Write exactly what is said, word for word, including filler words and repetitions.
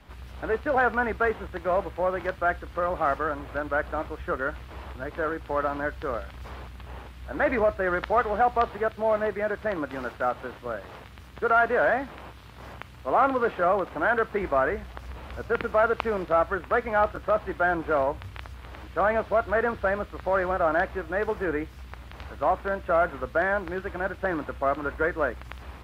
And they still have many bases to go before they get back to Pearl Harbor and then back to Uncle Sugar to make their report on their tour. And maybe what they report will help us to get more Navy entertainment units out this way. Good idea, eh? Well, on with the show with Commander Peabody, assisted by the Tune Toppers, breaking out the trusty banjo and showing us what made him famous before he went on active naval duty as officer in charge of the band, music, and entertainment department at Great Lakes.